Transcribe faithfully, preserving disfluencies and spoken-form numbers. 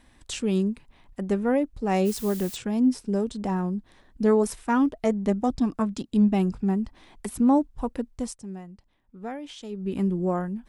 shrink. At the very place where the train slowed down, there was found at the bottom of the embankment a small pocket testament, very shabby and worn.